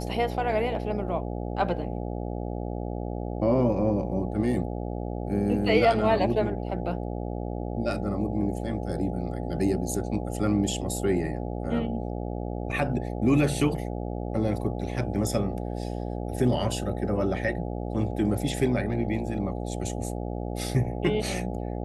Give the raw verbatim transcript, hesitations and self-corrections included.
مستحيل اتفرج عليها الافلام الرعب ابدا يعني. اه اه اه تمام. انت آه ايه لا انواع انا الافلام اللي مدمن. بتحبها؟ لا ده انا مدمن افلام تقريبا اجنبيه، بالذات افلام مش مصريه يعني. آه، امم لحد لولا الشغل، انا كنت لحد مثلا ألفين وعشرة كده ولا حاجه، كنت ما فيش فيلم اجنبي بينزل ما كنتش بشوفه. امم